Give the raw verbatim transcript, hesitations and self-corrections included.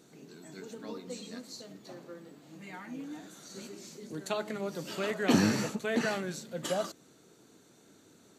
There, there's probably nets. They are new nets? We're talking about the playground. The playground is a dust.